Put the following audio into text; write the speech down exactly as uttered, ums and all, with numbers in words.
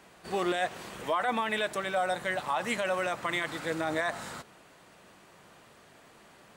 ஊரில் வட மாநில தொழிலாளர்கள் அதிக அளவில் பணியாற்றிட்டு இருந்தாங்க.